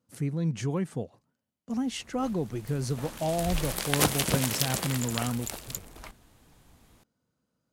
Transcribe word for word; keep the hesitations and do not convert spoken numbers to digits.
feeling joyful. But I struggle because of all the horrible things happening around the world.